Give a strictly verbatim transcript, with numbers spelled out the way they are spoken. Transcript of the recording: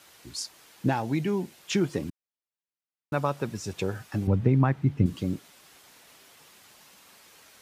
Now, we do two things about the visitor and what they might be thinking.